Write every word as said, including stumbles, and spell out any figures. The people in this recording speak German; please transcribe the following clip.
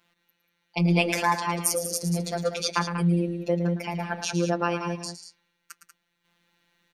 Eine Lenkradheizung ist im Winter wirklich angenehm, wenn man keine Handschuhe dabei hat.